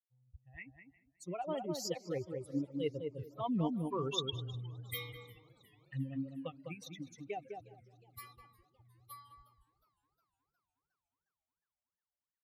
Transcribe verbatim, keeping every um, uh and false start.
Okay? So what I want to do is separate those. I'm going to play the, the thumb note first, and then I'm going to put these two together.